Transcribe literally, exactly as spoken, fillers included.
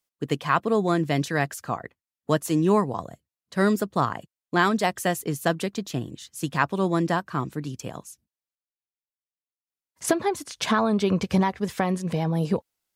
with the Capital One Venture X card. What's in your wallet? Terms apply. Lounge access is subject to change. See Capital One dot com for details. Sometimes it's challenging to connect with friends and family who